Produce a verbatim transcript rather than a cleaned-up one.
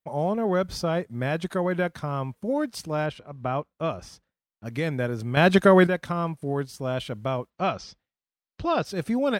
on our website, magicourway.com forward slash about us. Again, that is magicourway.com forward slash about us. Plus, if you want